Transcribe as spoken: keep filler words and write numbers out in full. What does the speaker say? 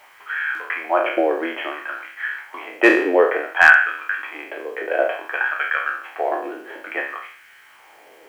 looking much more regionally than we, we did some work in the past, and we'll continue to look at that. We're going to have a governance forum and begin looking